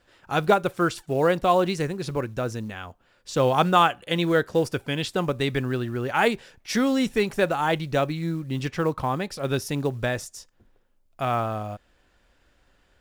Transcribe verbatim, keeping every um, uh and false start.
I've got the first four anthologies. I think there's about a dozen now. So I'm not anywhere close to finish them, but they've been really, really... I truly think that the I D W Ninja Turtle comics are the single best... Uh,